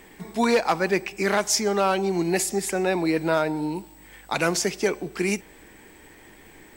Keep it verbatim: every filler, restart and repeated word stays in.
Kupuje a vede k iracionálnímu, nesmyslnému jednání. Adam se chtěl ukrýt.